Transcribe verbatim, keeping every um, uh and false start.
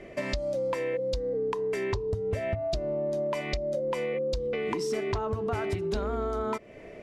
Isso é Pablo Batidão.